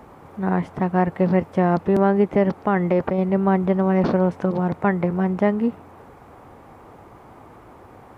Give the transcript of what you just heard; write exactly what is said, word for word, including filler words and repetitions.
नाश्ता करके फिर चाह पीवांगी, फिर भांडे पे ने मांजन वाले, फिर उस तो बाद भांडे मांजांगी।